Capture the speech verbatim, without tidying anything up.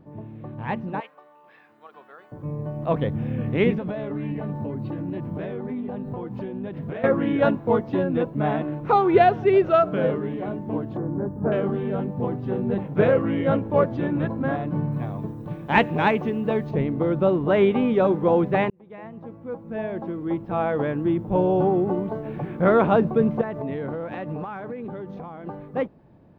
And tonight... You want to go very? Okay. He's a very unfortunate, very unfortunate, very unfortunate man. Oh yes, he's a very unfortunate, very unfortunate, very unfortunate man. Now, at night in their chamber, the lady arose and began to prepare to retire and repose. Her husband sat near her, admiring her charms. They